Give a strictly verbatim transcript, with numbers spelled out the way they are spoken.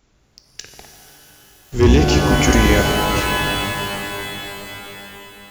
Великий кутюрье.